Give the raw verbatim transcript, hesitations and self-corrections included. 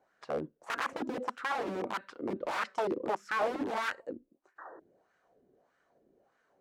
das hat mit dir zu tun, mit, mit euch, die uns zuhören.